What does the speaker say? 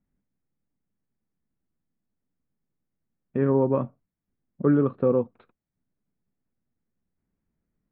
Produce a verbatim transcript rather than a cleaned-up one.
ايه هو بقى؟ قول لي الاختيارات.